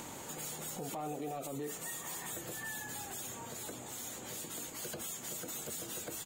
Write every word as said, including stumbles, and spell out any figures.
kung paano kinakabit.